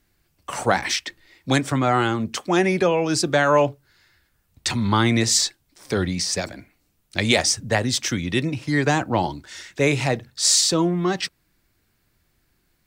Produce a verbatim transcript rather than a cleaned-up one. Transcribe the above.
crashed. Went from around twenty dollars a barrel to minus thirty-seven. Now, yes, that is true. You didn't hear that wrong. They had so much